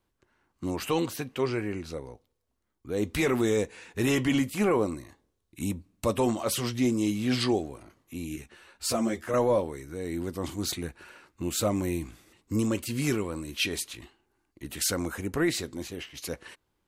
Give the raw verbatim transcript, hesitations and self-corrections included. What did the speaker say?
Ну, что он, кстати, тоже реализовал. Да, и первые реабилитированные, и потом осуждение Ежова, и самой кровавой, да, и в этом смысле, ну, самой немотивированной части этих самых репрессий, относящихся